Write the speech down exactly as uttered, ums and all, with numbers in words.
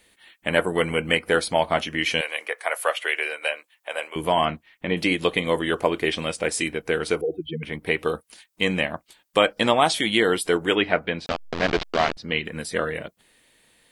and everyone would make their small contribution and get kind of frustrated and then and then move on. And indeed, looking over your publication list, I see that there's a voltage imaging paper in there. But in the last few years, there really have been some tremendous strides made in this area.